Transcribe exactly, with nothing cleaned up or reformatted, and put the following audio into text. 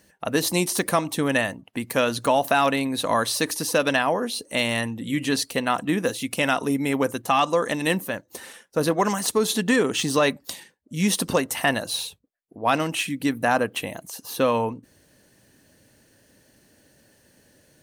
Uh, this needs to come to an end because golf outings are six to seven hours and you just cannot do this. You cannot leave me with a toddler and an infant. So I said, what am I supposed to do? She's like, you used to play tennis. Why don't you give that a chance? So